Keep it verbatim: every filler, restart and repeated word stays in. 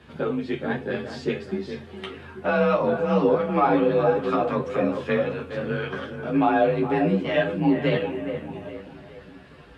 Veel muziek uit de zestig's. Uh, ook wel hoor, maar uh, het gaat ook veel verder terug. Uh, maar ik ben niet erg modern.